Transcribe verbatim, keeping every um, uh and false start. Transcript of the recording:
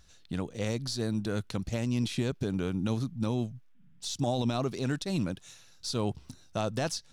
you know, eggs and uh, companionship and uh, no no small amount of entertainment. So uh, that's